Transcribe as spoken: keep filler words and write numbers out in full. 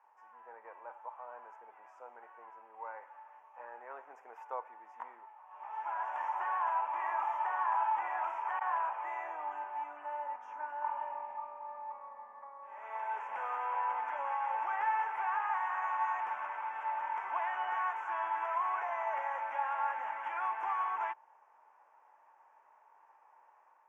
You're going to get left behind. There's going to be so many things in your way, and the only thing that's going to stop you is you.